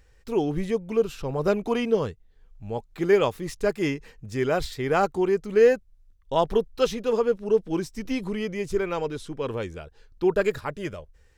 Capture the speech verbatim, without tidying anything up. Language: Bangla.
শুধুমাত্র অভিযোগগুলোর সমাধান করেই নয়, মক্কেলের অফিসটাকে জেলার সেরা করে তুলে অপ্রত্যাশিতভাবে পুরো পরিস্থিতিই ঘুরিয়ে দিয়েছিলেন আমাদের সুপারভাইজার। তো ওটাকে খাটিয়ে দাও।